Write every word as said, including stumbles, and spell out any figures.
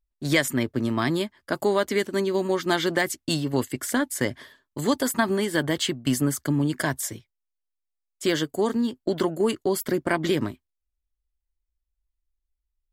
Ясное понимание, какого ответа на него можно ожидать, и его фиксация — вот основные задачи бизнес-коммуникаций. Те же корни у другой острой проблемы.